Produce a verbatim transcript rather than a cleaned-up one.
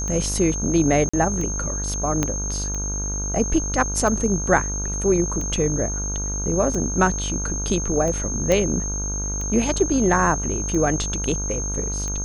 They certainly made lovely correspondence. They picked up something bright before you could turn round. There wasn't much you could keep away from them. You had to be lively if you wanted to get there first.